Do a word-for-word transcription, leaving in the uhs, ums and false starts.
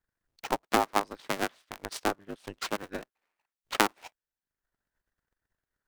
çok daha fazla şeyler istiyor. Mesela biliyorsun Kore'de çok